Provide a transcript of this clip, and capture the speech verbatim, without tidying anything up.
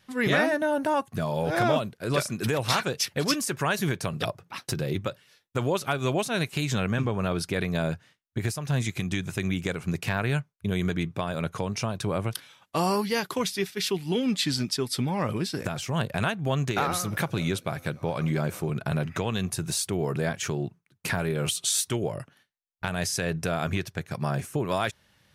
Yeah, no, no, no, yeah. Come on. Listen, they'll have it. It wouldn't surprise me if it turned up today, but there was I, there was an occasion, I remember when I was getting a, because sometimes you can do the thing where you get it from the carrier, you know, you maybe buy it on a contract or whatever. Oh, yeah, of course, the official launch isn't until tomorrow, is it? That's right. And I'd one day, it was a couple of years back, I'd bought a new iPhone and I'd gone into the store, the actual carrier's store, and I said, uh, I'm here to pick up my phone. Well, I